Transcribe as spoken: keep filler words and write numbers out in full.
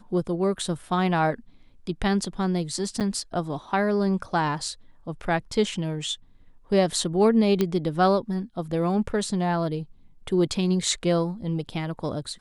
with the works of fine art depends upon the existence of a hireling class of practitioners who have subordinated the development of their own personality to attaining skill in mechanical execution.